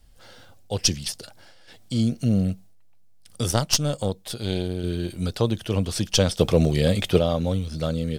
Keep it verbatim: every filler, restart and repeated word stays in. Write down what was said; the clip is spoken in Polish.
oczywiste. I mm, zacznę od y, metody, którą dosyć często promuję i która moim zdaniem